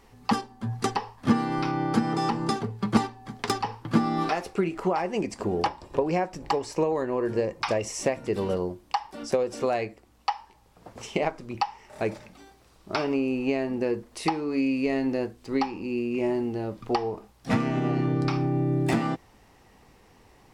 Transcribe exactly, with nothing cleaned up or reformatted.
That's pretty cool. I think it's cool. But we have to go slower in order to dissect it a little. So it's like, you have to be like, one E and a two E and a three E and a four.